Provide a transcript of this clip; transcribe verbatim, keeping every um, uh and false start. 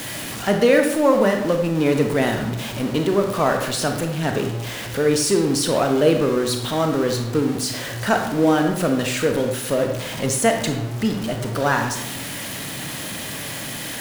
I therefore went looking near the ground, and into a cart for something heavy. Very soon saw a laborer's ponderous boots, cut one from the shriveled foot, and set to beat at the glass.